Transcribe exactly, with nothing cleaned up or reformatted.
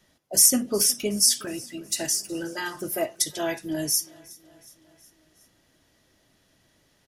A simple skin scraping test will allow the vet to diagnose